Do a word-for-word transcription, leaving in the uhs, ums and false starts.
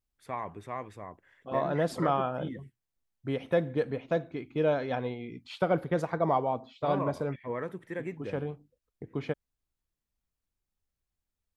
صعب صعب صعب، اه، لان انا حواراته اسمع كتير. بيحتاج بيحتاج كده يعني تشتغل في كذا حاجه مع بعض، تشتغل اه مثلا حواراته كتير في جدا. الكشري الكشري